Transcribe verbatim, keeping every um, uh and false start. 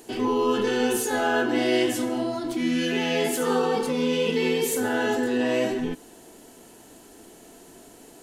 Tout de sa maison, tu es sorti du sein de l'air.